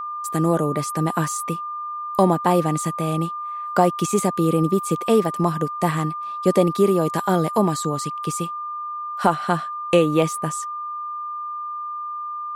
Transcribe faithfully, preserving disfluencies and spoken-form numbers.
nuoruudestamme asti. Oma päivänsäteeni, kaikki sisäpiirin vitsit eivät mahdu tähän, joten kirjoita alle oma suosikkisi. Haha, ei jestas.